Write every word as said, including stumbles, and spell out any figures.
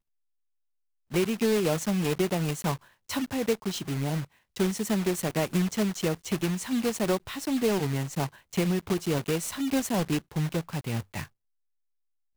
내리교회 여성예배당에서 천팔백구십이 년 존스 선교사가 인천 지역 책임 선교사로 파송되어 오면서 제물포 지역의 선교 사업이 본격화되었다.